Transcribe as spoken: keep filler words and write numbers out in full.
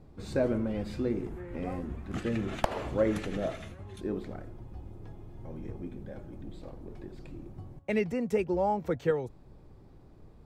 Seven man sled, and the thing was raising up. It was like, oh yeah, we can definitely do something with this kid. And it didn't take long for Carroll